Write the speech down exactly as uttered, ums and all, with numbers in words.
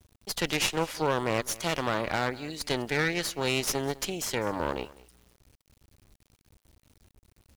These traditional floor mats, tatami, are used in various ways in the tea ceremony.